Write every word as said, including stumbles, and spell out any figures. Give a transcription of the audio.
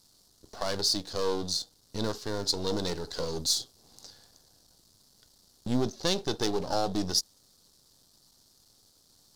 privacy codes, interference eliminator codes. You would think that they would all be the